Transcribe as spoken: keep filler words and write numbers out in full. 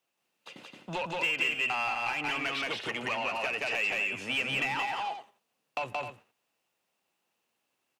Look, Look David, uh, I know I Mexico, Mexico pretty well, I've got to tell you, the amount of, of